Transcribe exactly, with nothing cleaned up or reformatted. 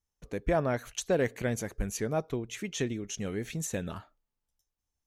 Na fortepianach w czterech krańcach pensjonatu ćwiczyli uczniowie Finsena.